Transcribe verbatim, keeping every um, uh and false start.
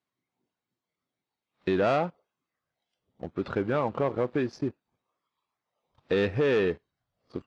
Et là, on peut très bien encore grimper ici. Eh eh. Sauf